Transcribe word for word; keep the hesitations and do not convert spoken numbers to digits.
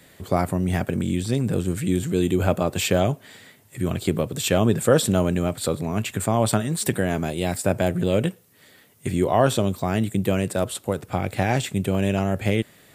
platform you happen to be using. Those reviews really do help out the show. If you want to keep up with the show and be the first to know when new episodes launch, you can follow us on Instagram at Yeah It's That Bad Reloaded. If you are so inclined, you can donate to help support the podcast. You can donate on our page.